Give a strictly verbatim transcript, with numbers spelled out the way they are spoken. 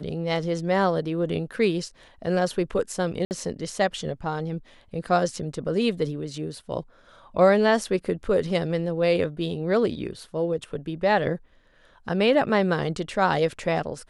that his malady would increase unless we put some innocent deception upon him and caused him to believe that he was useful, or unless we could put him in the way of being really useful, which would be better. I made up my mind to try if Traddles